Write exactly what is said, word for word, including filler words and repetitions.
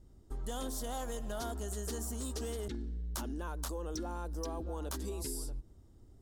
Don't share it, no, cause it's a secret. I'm not gonna lie, girl, I want a piece.